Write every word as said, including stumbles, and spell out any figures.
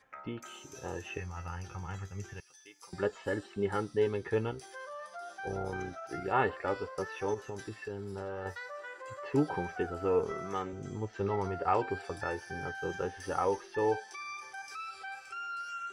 Peak-Schema rein, kann man einfach, damit sie den Vertrieb komplett selbst in die Hand nehmen können. Und ja, ich glaube, dass das schon so ein bisschen äh, die Zukunft ist. Also man muss ja nochmal mit Autos vergleichen. Also da ist es ja auch so,